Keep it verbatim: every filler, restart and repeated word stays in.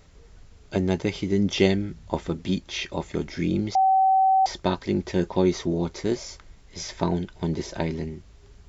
Another hidden gem of a beach of your dreams, sparkling turquoise waters, is found on this island.